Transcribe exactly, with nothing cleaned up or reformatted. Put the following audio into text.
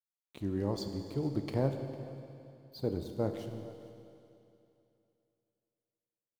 Curiosity killed the cat. Satisfaction